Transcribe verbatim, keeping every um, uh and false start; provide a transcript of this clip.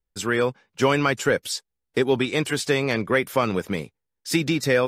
Israel, join my trips. It will be interesting and great fun with me. See details